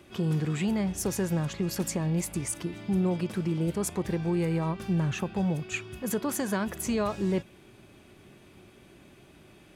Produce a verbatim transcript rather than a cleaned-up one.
ki in družine so se znašli v socialni stiski. Mnogi tudi letos potrebujejo našo pomoč. Zato se z akcijo Lep